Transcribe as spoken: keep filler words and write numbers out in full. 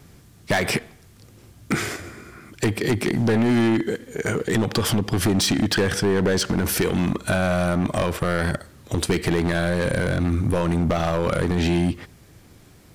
Kijk, ik, ik, ik ben nu in opdracht van de provincie Utrecht weer bezig met een film um, over ontwikkelingen, um, woningbouw, energie.